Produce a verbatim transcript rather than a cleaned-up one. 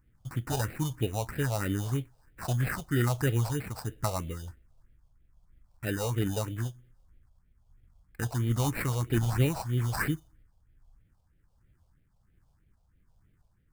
plutôt la foule pour rentrer dans la levée, son disciple l'interrogeait sur cette parabole. Alors il leur dit, « Êtes-vous donc sans intelligence, vous aussi ?